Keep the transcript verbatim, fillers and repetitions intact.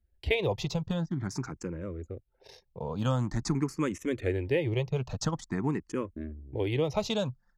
케인 없이 챔피언스 결승 갔잖아요. 그래서 어, 이런 대체 공격수만 있으면 되는데 요렌테를 대책 없이 내보냈죠. 음. 뭐 이런 사실은